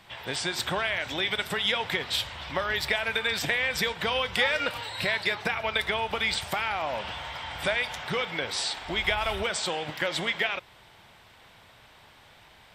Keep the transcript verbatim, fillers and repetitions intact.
This is Grant leaving it for Jokic. Murray's got it in his hands. He'll go again. Can't get that one to go, but he's fouled. Thank goodness we got a whistle because we got